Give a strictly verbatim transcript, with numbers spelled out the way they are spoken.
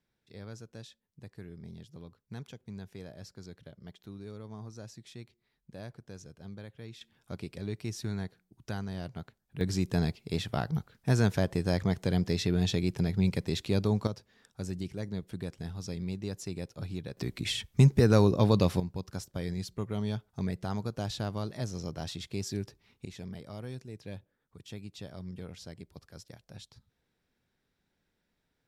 élvezetes, de körülményes dolog. Nem csak mindenféle eszközökre meg stúdióra van hozzá szükség, de elkötelezett emberekre is, akik előkészülnek, utána járnak, rögzítenek és vágnak. Ezen feltételek megteremtésében segítenek minket és kiadónkat, az egyik legnagyobb független hazai médiacéget, a Hirdetők is. Mint például a Vodafone Podcast Pioneers programja, amely támogatásával ez az adás is készült, és amely arra jött létre, hogy segítse a magyarországi podcastgyártást.